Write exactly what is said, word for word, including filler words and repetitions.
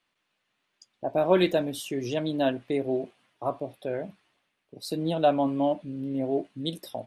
La parole est à Monsieur Germinal Peiro, rapporteur, pour soutenir l'amendement numéro mille trente.